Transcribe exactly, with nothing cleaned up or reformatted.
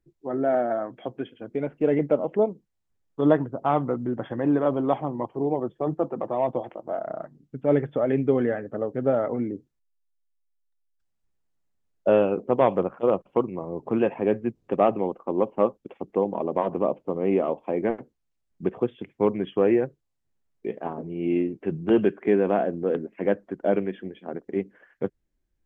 ولا ما بتحطش؟ عشان في ناس كتيره جدا اصلا تقول لك مسقعه ب- بالبشاميل بقى، باللحمه المفرومه بالصلصه، بتبقى طعمها تحفه. فكنت اسالك السؤالين دول يعني، فلو كده قول لي. آه طبعا بدخلها في فرن. كل الحاجات دي بت- بعد ما بتخلصها بتحطهم على بعض بقى في صينيه او حاجه، بتخش الفرن شويه، يعني تتضبط كده بقى، ال- الحاجات تتقرمش ومش عارف ايه.